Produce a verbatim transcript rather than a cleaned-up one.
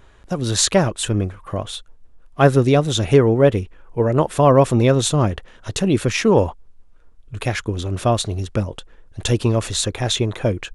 That was a scout swimming across. Either the others are here already, or are not far off on the other side. I tell you for sure. Lukashka was unfastening his belt and taking off his Circassian coat